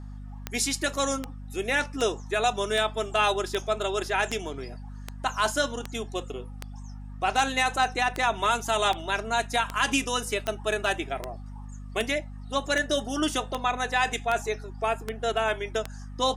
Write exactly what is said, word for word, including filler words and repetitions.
विशिष्ट करून जुन्यातलं ज्याला म्हणूया आपण दहा वर्ष पंधरा वर्ष आधी म्हणूया, तर असं मृत्यूपत्र बदलण्याचा त्या त्या माणसाला मरणाच्या आधी दोन सेकंद पर्यंत अधिकार राहतो. म्हणजे जोपर्यंत तो बोलू शकतो मरणाच्या आधी पाच एक पाच मिनिटं दहा मिनिटं तो